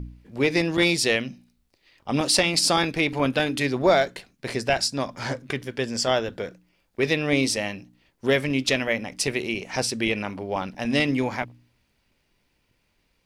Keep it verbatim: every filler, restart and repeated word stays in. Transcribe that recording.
within reason. I'm not saying sign people and don't do the work, because that's not good for business either, but within reason, revenue generating activity has to be your number one, and then you'll have